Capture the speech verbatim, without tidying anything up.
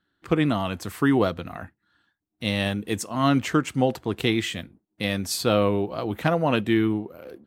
putting on. It's a free webinar, and it's on church multiplication. And so uh, we kind of want to do uh,